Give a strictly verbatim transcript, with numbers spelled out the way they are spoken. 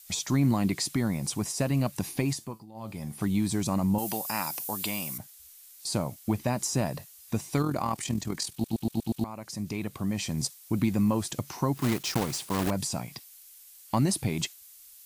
streamlined experience with setting up the Facebook login for users on a mobile app or game. So, with that said, the third option to explore products and data permissions would be the most appropriate choice for a website. On this page,